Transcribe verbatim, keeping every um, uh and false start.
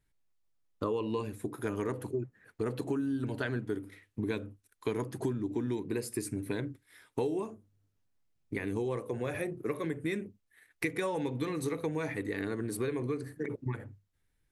اه والله فكك، انا جربت كل جربت كل مطاعم البرجر بجد، جربت كله كله بلا استثناء، فاهم؟ هو يعني هو رقم واحد، رقم اتنين كده كده هو ماكدونالدز رقم واحد، يعني انا بالنسبه لي ماكدونالدز كده كده رقم واحد.